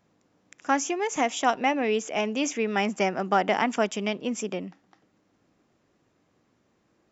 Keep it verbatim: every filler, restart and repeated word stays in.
consumers have short memories and this reminds them about the unfortunate incident